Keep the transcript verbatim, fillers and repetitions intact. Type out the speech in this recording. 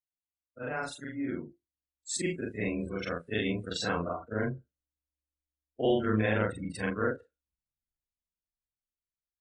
But as for you, speak the things which are fitting for sound doctrine. Older men are to be temperate,